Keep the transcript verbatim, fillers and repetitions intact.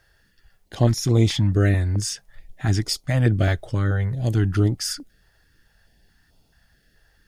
Constellation Brands has expanded by acquiring other drinks